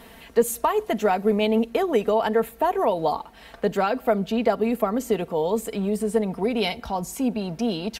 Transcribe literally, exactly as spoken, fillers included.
despite the drug remaining illegal under federal law. The drug from G W Pharmaceuticals uses an ingredient called C B D to